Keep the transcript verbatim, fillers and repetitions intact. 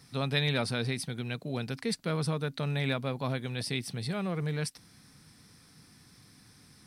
tuhande neljasaja seitsmekümne kuuendat keskpäevasaadet on neljapäev kahekümne seitsmes jaanuar, millest